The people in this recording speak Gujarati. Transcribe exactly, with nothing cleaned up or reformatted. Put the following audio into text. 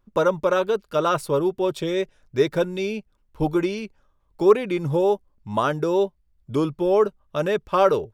પરંપરાગત કલા સ્વરૂપો છે દેખન્ની, ફુગડી, કોરિડિન્હો, માંડો, દુલપોડ અને ફાડો.